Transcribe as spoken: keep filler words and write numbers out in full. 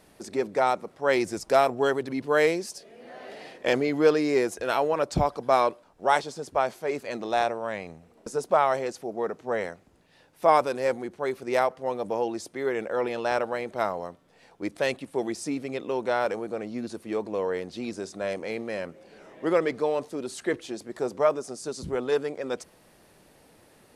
Let's give God the praise. Is God worthy to be praised? Amen. And he really is. And I want to talk about righteousness by faith and the latter rain. Let's bow our heads for a word of prayer. Father in heaven, we pray for the outpouring of the Holy Spirit and early and latter rain power. We thank you for receiving it, Lord God, and we're going to use it for your glory. In Jesus' name, amen. We're going to be going through the scriptures because, brothers and sisters, we're living in the